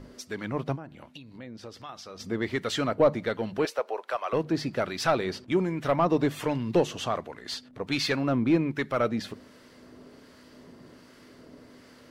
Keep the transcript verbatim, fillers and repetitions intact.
de menor tamaño, inmensas masas de vegetación acuática compuesta por camalotes y carrizales y un entramado de frondosos árboles propician un ambiente para disfrutar.